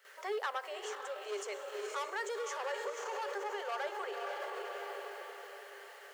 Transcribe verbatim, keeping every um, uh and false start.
তাই আমাকে এই সুযোগ দিয়েছেন। আমরা যদি সবাই ঐক্যবদ্ধভাবে লড়াই করি